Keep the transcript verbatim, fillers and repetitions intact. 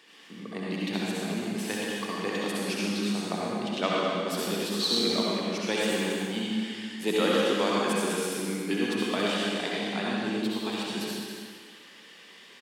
eine digitale Familienfeld komplett aus dem Studium zu verbauen. Ich glaube, dass in der Diskussion auch in den Besprechungen wie sehr deutlich geworden ist, dass es im Bildungsbereich, in eigentlich allen Bildungsbereichen ist,